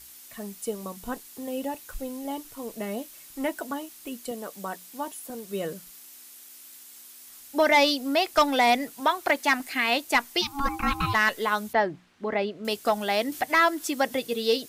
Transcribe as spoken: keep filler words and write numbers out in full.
khẳng trường bóng phấtในรัฐ Queensland ផងដែរនៅក្បែរទីជនបទ Watsonville បុរីមេកុងឡែនបងប្រចាំខែចាប់ពី bốn trămដុល្លារឡើងទៅបុរីមេកុងឡែនផ្ដើមជីវិតរីករាយ